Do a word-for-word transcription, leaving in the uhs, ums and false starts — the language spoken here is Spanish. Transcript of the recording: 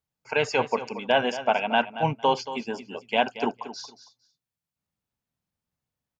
Ofrece oportunidades para ganar puntos y desbloquear trucos.